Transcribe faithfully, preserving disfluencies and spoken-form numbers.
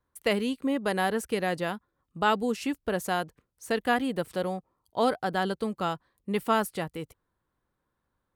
اس تحریک میں بنارس کے راجا بابو شیو پرساد سرکاری دفتروں اور عدالتوں کا نفاذ چاہتے تھے۔